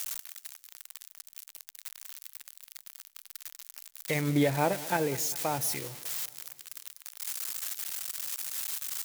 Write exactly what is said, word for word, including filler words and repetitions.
En viajar al espacio.